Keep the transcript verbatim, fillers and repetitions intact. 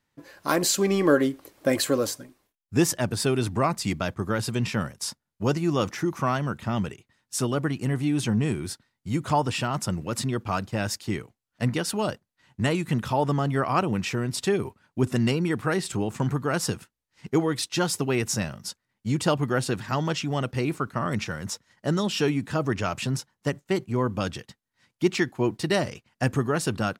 I'm Sweeny Murti. Thanks for listening. This episode is brought to you by Progressive Insurance. Whether you love true crime or comedy, celebrity interviews or news, you call the shots on what's in your podcast queue. And guess what? Now you can call them on your auto insurance too with the Name Your Price tool from Progressive. It works just the way it sounds. You tell Progressive how much you want to pay for car insurance, and they'll show you coverage options that fit your budget. Get your quote today at progressive dot